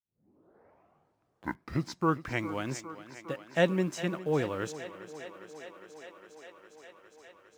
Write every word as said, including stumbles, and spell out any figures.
The Pittsburgh Penguins, the Edmonton Oilers,